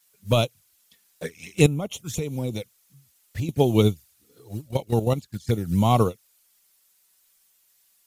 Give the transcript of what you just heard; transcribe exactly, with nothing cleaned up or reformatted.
But in much the same way that people with what were once considered moderate